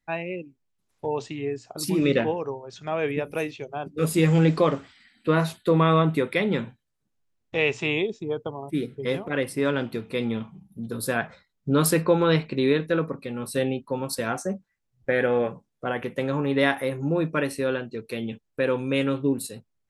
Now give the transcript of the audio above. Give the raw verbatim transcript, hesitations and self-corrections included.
a él, o si es Sí, algún mira, licor o es una bebida tradicional. no si es un licor. ¿Tú has tomado antioqueño? Eh, sí, sí, he tomado Sí, es pequeño. parecido al antioqueño. O sea, no sé cómo describírtelo porque no sé ni cómo se hace, pero para que tengas una idea, es muy parecido al antioqueño, pero menos dulce.